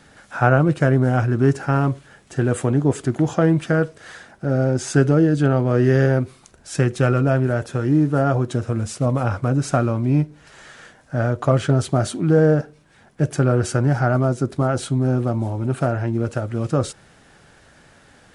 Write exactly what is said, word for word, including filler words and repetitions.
حرم کریم اهل بیت هم تلفنی گفتگو خواهیم کرد. صدای جناب آقای سید جلال امیرعطایی و حجت الاسلام احمد سلامی کارشناس مسئول اطلاع رسانی حرم حضرت معصومه و معاون فرهنگی و تبلیغات است.